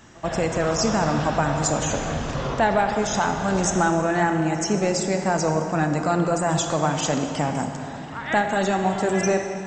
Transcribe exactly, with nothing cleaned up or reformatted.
اعتراضی در آنها برگزار شد. در برخی شهرها نیز ماموران امنیتی به سوی تظاهر کنندگان گاز اشک‌آور شلیک کردند. در تجمعات روز